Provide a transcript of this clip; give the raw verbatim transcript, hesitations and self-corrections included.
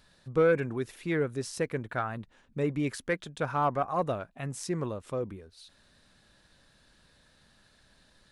burdened with fear of this second kind may be expected to harbor other and similar phobias.